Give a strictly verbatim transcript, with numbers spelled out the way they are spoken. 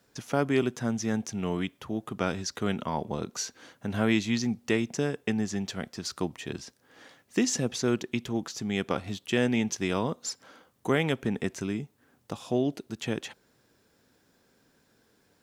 So Fabiola Tanziantinori talk about his current artworks and how he is using data in his interactive sculptures. This episode, he talks to me about his journey into the arts, growing up in Italy, the hold the church